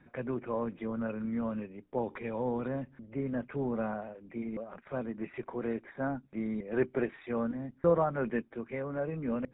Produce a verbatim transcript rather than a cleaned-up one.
accaduto oggi una riunione di poche ore di natura di affari di sicurezza, di repressione. Loro hanno detto che è una riunione